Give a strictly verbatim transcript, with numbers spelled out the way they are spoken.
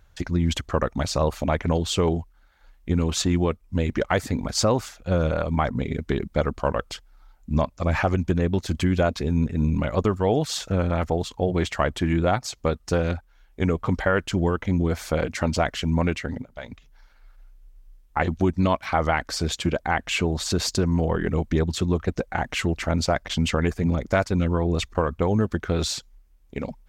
particularly use the product myself, and I can also, you know, see what maybe I think myself uh, might make a bit better product. Not that I haven't been able to do that in, in my other roles. Uh, I've also always tried to do that, but, uh, you know, compared to working with uh, transaction monitoring in a bank, I would not have access to the actual system or, you know, be able to look at the actual transactions or anything like that in a role as product owner because, you know,